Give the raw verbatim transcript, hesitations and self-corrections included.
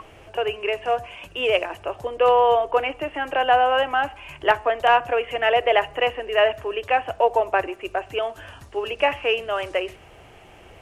de ingresos y de gastos. Junto con este se han trasladado además las cuentas provisionales de las tres entidades públicas o con participación pública, G I noventa y seis